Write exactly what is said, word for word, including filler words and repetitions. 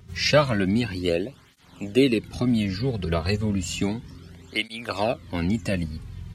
Charles Myriel, dès les premiers jours de la Révolution, émigra en Italie.